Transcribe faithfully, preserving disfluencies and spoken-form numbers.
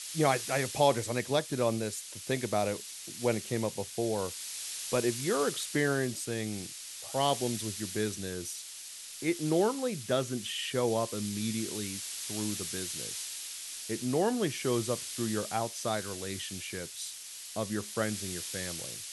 you know, I, I apologize. I neglected on this to think about it when it came up before. But if you're experiencing problems with your business, it normally doesn't show up immediately through the business. It normally shows up through your outside relationships of your friends and your family.